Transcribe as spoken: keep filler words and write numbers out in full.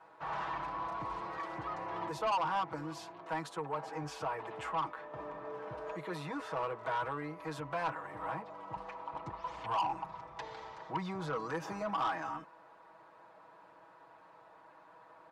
This all happens thanks to what's inside the trunk. Because you thought a battery is a battery, right? Wrong. We use a lithium ion.